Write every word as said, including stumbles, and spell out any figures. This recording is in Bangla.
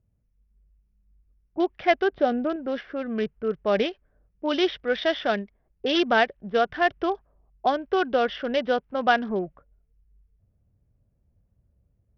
কুখ্যাত চন্দন দস্যুর মৃত্যুর পরে পুলিশ প্রশাসন এইবার যথার্থ অন্তর্দর্শনে যত্নবান হউক।